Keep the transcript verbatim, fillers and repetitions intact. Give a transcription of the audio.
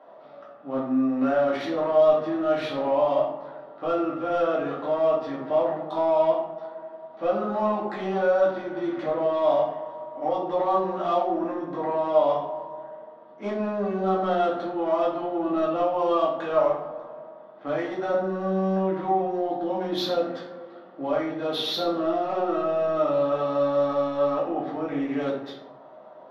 والناشرات نشرا فالفارقات فرقا فالملقيات ذكرا عذرا أو نذرا إنما توعدون لواقع فإذا النجوم طمست وإذا السماء فرجت